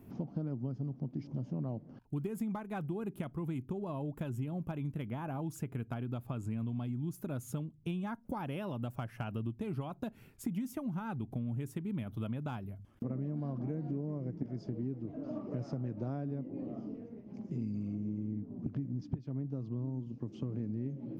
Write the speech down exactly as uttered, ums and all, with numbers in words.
são relevância no contexto nacional. O desembargador, que aproveitou a ocasião para entregar ao secretário da Fazenda uma ilustração em aquarela da fachada do T J, se disse honrado com o recebimento da medalha. Para mim é uma grande honra ter recebido essa medalha, e especialmente das mãos do professor Renê,